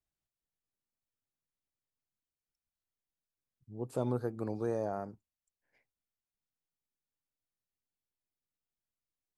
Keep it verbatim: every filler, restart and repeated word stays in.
موجود في أمريكا الجنوبية يا عم.